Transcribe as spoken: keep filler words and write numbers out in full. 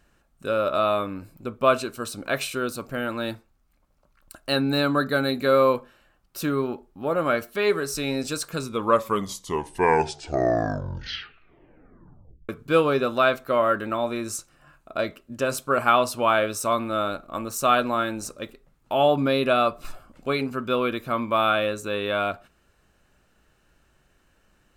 the um, the budget for some extras apparently. And then we're going to go to one of my favorite scenes just because of the reference to Fast Times. With Billy, the lifeguard, and all these like desperate housewives on the on the sidelines, like all made up, waiting for Billy to come by as they uh,